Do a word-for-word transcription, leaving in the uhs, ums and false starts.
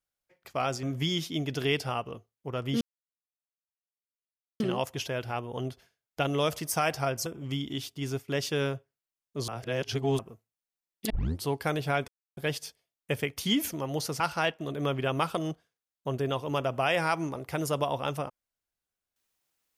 quasi, wie ich ihn gedreht habe oder wie ich mhm. ihn aufgestellt habe. Und dann läuft die Zeit halt, wie ich diese Fläche so habe. So kann ich halt recht effektiv, man muss das nachhalten und immer wieder machen und den auch immer dabei haben. Man kann es aber auch einfach